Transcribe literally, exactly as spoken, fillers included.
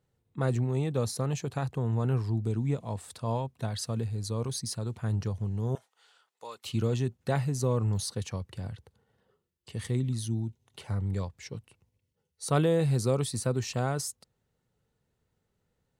مجموعه داستانش رو تحت عنوان روبروی آفتاب در سال هزار و سیصد و پنجاه و نه با تیراژ ده هزار نسخه چاپ کرد که خیلی زود کمیاب شد. سال هزار و سیصد و شصت